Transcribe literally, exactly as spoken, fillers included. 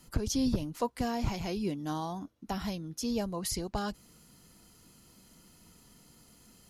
佢知盈福街係喺元朗，但係唔知有冇小巴